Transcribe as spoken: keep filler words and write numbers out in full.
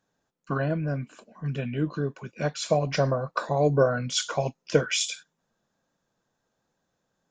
Bram then formed a new group with ex-Fall drummer Carl Burns called Thirst.